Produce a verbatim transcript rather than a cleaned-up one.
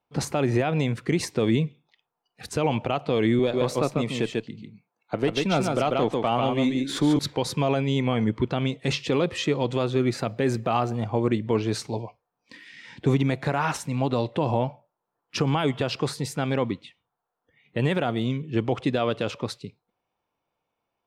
stali zjavným v Kristovi, v celom pratóriu a ostatným všetkým. A väčšina z bratov v Pánovi, súd posmelený mojimi putami, ešte lepšie odvážili sa bez bázne hovoriť Božie slovo. Tu vidíme krásny model toho, čo majú ťažkosti s nami robiť. Ja nevravím, že Boh ti dáva ťažkosti.